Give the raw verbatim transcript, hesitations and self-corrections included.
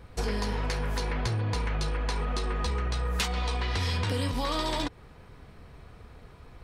But it won't